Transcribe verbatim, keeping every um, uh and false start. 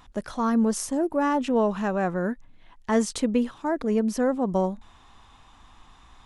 The climb was so gradual, however, as to be hardly observable.